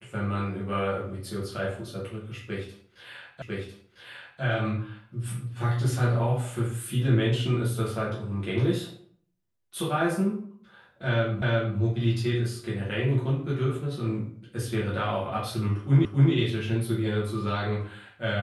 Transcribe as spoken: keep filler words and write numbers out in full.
wenn man über C O zwei Fußabdrücke spricht. spricht. Ähm, Fakt ist halt auch, für viele Menschen ist das halt unumgänglich zu reisen. Ähm, ähm, Mobilität ist generell ein Grundbedürfnis und es wäre da auch absolut un unethisch hinzugehen und zu sagen,